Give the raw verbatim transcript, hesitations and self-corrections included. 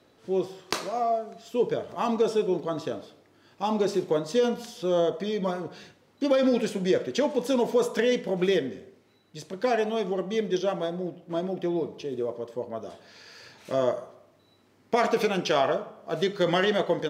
pus, a, super, am găsit un consens. Am găsit consens pe mai, pe mai multe subiecte. Cel puțin au fost trei probleme, despre care noi vorbim deja mai, mult, mai multe luni, cei de la platforma, da. Partea financiară, adică mărimea compensației.